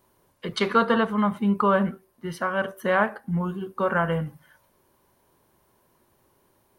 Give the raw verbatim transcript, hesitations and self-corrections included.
Etxeko telefono finkoen desagertzeak mugikorraren